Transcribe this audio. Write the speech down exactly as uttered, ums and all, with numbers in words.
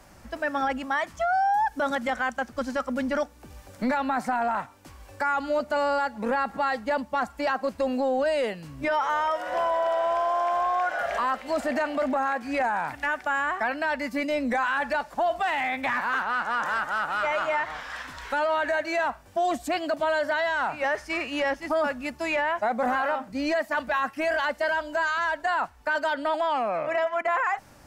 Itu memang lagi macet banget Jakarta, khususnya Kebun Jeruk. Nggak masalah. Kamu telat berapa jam pasti aku tungguin. Ya ampun. Aku sedang berbahagia. Kenapa? Karena di sini nggak ada Komeng. Iya, iya. Kalau ada dia, pusing kepala saya. Iya sih, iya sih, suka huh. gitu ya. Saya berharap oh. dia sampai akhir acara nggak ada, kagak nongol. Mudah-mudahan